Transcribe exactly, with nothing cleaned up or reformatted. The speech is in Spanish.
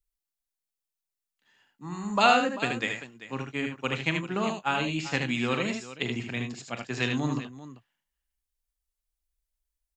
Mm, Va a depender, porque, por ejemplo, hay servidores en diferentes partes del mundo.